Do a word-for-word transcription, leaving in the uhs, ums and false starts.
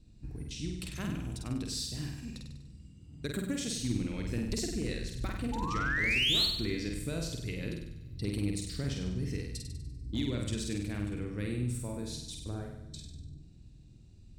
which you cannot understand. The capricious humanoid then disappears back into the jungle as abruptly as it first appeared, taking its treasure with it. You have just encountered a rainforest sprite.